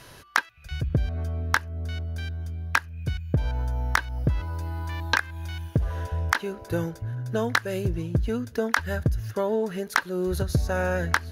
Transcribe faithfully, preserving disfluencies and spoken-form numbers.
You don't know, baby, you don't have to throw hints, clues, or signs.